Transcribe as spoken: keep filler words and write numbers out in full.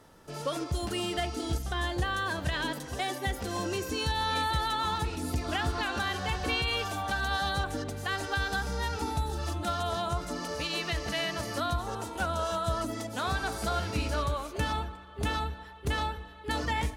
Con tu vida y tus palabras, esa es tu misión. Proclamar que Cristo, Salvador del mundo, vive entre nosotros, no nos olvidó. No, no, no, no te